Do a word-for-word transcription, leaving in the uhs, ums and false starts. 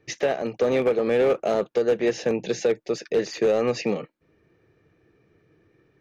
El guionista Antonio Palomero adaptó la pieza en tres actos "El ciudadano Simón".